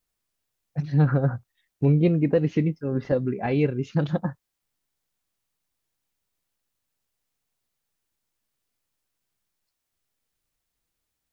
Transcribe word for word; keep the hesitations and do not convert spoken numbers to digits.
Mungkin kita di sini cuma bisa beli air di sana.